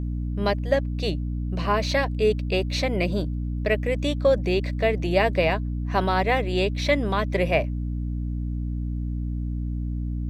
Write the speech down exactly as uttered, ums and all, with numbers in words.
मतलब कि, भाषा एक एक्शन नहीं, प्रकृति को देखकर दिया गया, हमारा रिएक्शन मात्र है।